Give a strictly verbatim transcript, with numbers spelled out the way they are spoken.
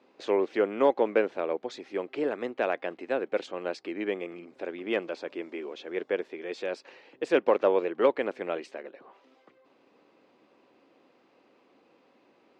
La solución no convence a la oposición, que lamenta la cantidad de personas que viven en infraviviendas aquí en Vigo. Xavier Pérez Iglesias es el portavoz del Bloque Nacionalista Galego.